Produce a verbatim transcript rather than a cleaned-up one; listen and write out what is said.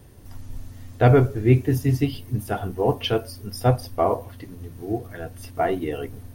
Dabei bewegte sie sich in Sachen Wortschatz und Satzbau auf dem Niveau einer Zweijährigen.